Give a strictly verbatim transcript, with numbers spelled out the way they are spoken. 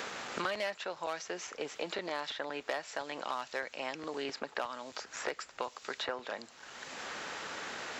My Natural Horses is internationally best-selling author Anne Louise MacDonald's sixth book for children.